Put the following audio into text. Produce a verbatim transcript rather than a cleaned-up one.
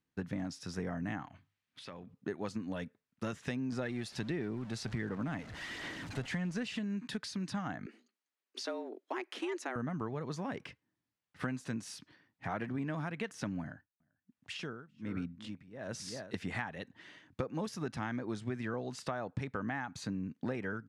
advanced as they are now. So it wasn't like the things I used to do disappeared overnight. The transition took some time. So why can't I remember what it was like? For instance, how did we know how to get somewhere? Sure, sure, maybe G P S, yes, if you had it, but most of the time it was with your old-style paper maps and later